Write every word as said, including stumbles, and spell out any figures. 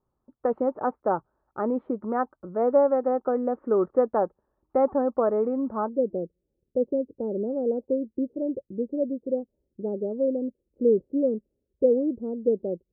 तशेंच आसता आनी शिगम्याक वेगळे वेगळे कडले फ्लोट्स येतात ते थंय परेडीन भाग घेतात. तशेंच कार्नवालाकूय डिफरंट दुसऱ्या दुसऱ्या जाग्या वयल्यान फ्लोट्स येवन तेवूय भाग घेतात.